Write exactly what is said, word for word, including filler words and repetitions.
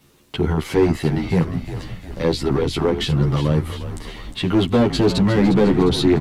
to her faith in him as the resurrection and the life. She goes back, says to Mary, you better go see